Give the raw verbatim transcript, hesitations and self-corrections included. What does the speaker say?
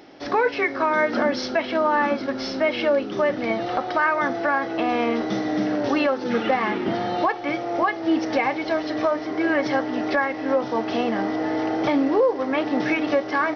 Scorcher cars are specialized with special equipment, a plow in front and wheels in the back. What, this, what these gadgets are supposed to do is help you drive through a volcano. And woo, we're making pretty good time.